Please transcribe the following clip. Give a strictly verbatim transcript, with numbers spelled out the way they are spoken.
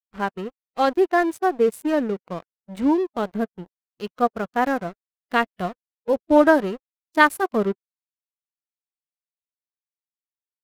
ଭାବେ ଅଧିକାଂଶ ଦେଶୀୟ ଲୋକ ଝୁମ୍ ପଦ୍ଧତି ଏକ ପ୍ରକାରର କାଟ ଓ ପୋଡ଼ରେ ଚାଷ କରୁ।